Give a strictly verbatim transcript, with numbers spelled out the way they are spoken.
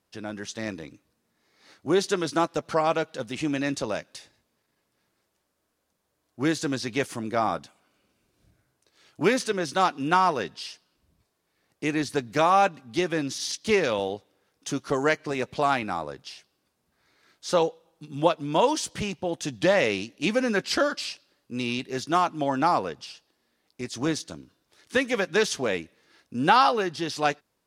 and understanding. Wisdom is not the product of the human intellect. Wisdom is a gift from God. Wisdom is not knowledge. It is the God-given skill to correctly apply knowledge. So what most people today, even in the church, need is not more knowledge. It's wisdom. Think of it this way. Knowledge is like